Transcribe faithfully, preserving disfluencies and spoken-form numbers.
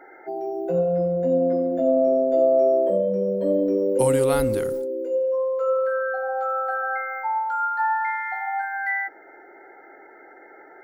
Audiolander.